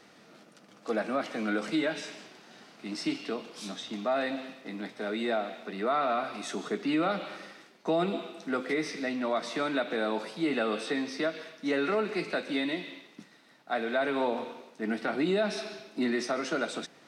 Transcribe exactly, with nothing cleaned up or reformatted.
con las nuevas tecnologías que, insisto, nos invaden en nuestra vida privada y subjetiva, con lo que es la innovación, la pedagogía y la docencia y el rol que ésta tiene a lo largo de nuestras vidas y el desarrollo de la sociedad.